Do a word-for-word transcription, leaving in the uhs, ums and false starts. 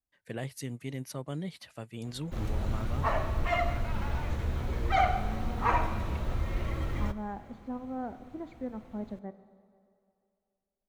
Vielleicht sehen wir den Zauber nicht, weil wir ihn suchen, wo er mal war. Aber ich glaube, viele spüren auch heute, wenn